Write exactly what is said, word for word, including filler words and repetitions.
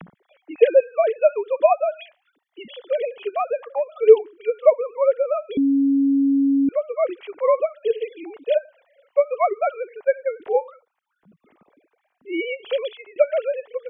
Idziemy swoim za dużo badać i przez przypadek odkrył, że problem polega na tym. Pracowali przy porodach w pierwszej klinice, pracowali także przy sekcjach zwłok i przemyślili zakażenie